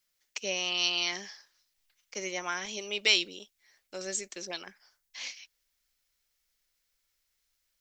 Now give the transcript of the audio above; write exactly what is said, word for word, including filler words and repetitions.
que, que se llama Hit Me Baby. No sé si te suena.